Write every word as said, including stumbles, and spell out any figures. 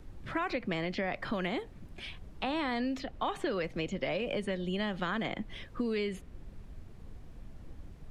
project manager at Kone. And also with me today is Alina Vane, who is